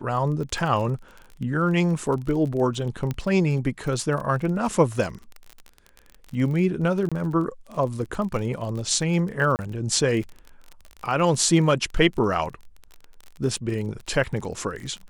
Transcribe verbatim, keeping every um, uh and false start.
round the town yearning for billboards and complaining because there aren't enough of them. You meet another member of the company on the same errand and say, "I don't see much paper out," this being the technical phrase.